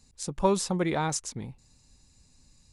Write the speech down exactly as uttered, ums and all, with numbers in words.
Suppose somebody asks me,